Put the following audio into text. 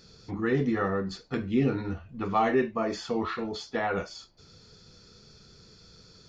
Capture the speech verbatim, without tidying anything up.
Graveyards again divided by social status.